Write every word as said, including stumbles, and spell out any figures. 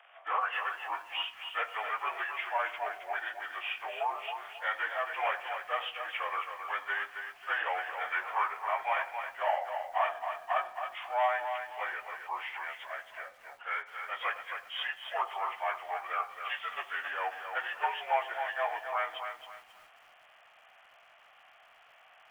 There are even groups that deliberately try to avoid it in the stores, and they have to like confess to each other when they failed and they've heard it. I'm like, y'all, I'm, I'm, I'm trying to play it the first chance I get, okay? It's like, it's like, see, poor George Michael over there, he's in the video, and he goes along to hang out with friends.